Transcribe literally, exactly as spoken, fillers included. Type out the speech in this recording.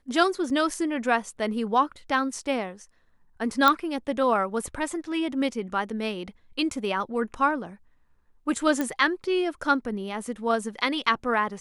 Jones was no sooner dressed than he walked downstairs, and knocking at the door was presently admitted by the maid into the outward parlour, which was as empty of company as it was of any apparatus